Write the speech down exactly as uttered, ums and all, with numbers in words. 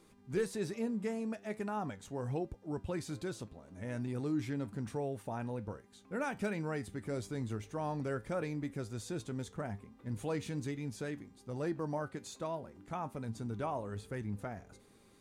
This is in-game economics where hope replaces discipline and the illusion of control finally breaks. They're not cutting rates because things are strong. They're cutting because the system is cracking. Inflation's eating savings. The labor market's stalling. Confidence in the dollar is fading fast.